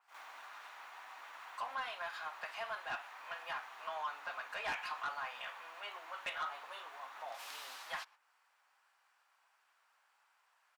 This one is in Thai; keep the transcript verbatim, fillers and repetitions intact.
ก็ไม่นะครับแต่แค่มันแบบมันอยากนอนแต่มันก็อยากทำอะไรอ่ะไม่รู้มันเป็นอะไรก็ไม่รู้หมอมีอยาก